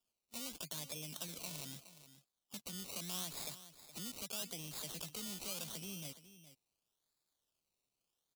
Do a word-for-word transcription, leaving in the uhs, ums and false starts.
Minusta päätellen oli on. Mutta missä maassa ja missä taiteellissa sekä kunnon seurassa viime